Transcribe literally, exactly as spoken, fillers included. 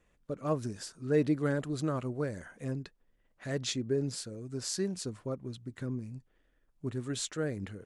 But of this Lady Grant was not aware, and, had she been so, the sense of what was becoming would have restrained her.